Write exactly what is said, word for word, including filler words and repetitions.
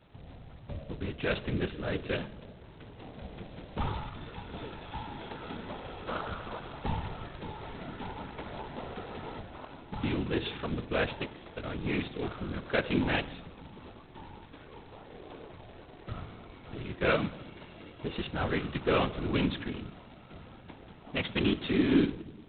We'll be adjusting this later. Peel this from the plastic that I used or from your cutting mats. There you go. This is now ready to go onto the windscreen. Next we need to